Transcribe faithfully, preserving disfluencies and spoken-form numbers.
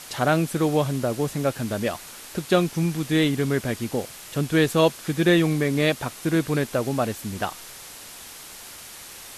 자랑스러워한다고 생각한다며 특정 군부대의 이름을 밝히고 전투에서 그들의 용맹에 박수를 보냈다고 말했습니다.